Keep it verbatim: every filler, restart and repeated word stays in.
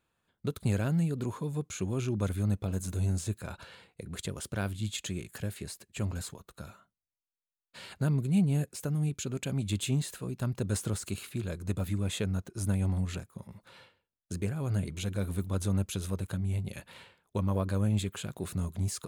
Dotknie rany i odruchowo przyłoży ubarwiony palec do języka, jakby chciała sprawdzić, czy jej krew jest ciągle słodka. Na mgnienie staną jej przed oczami dzieciństwo i tamte beztroskie chwile, gdy bawiła się nad znajomą rzeką. Zbierała na jej brzegach wygładzone przez wodę kamienie, łamała gałęzie krzaków na ognisko